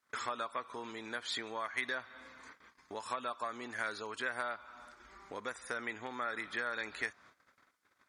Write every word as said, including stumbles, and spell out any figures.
خلقكم من نفس واحدة وخلق منها زوجها وبث منهما رجالا كثيرا